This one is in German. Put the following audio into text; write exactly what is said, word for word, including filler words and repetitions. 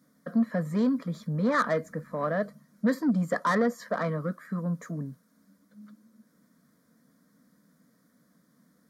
versehentlich mehr als gefordert, müssen diese alles für eine Rückführung tun.